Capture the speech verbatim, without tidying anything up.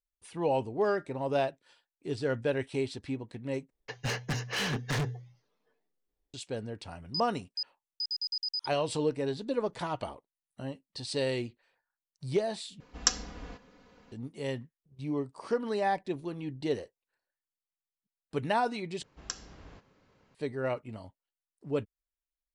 through all the work and all that, is there a better case that people could make to spend their time and money? I also look at it as a bit of a cop-out, right? To say, yes, and, and you were criminally active when you did it, but now that you're just figure out, you know, what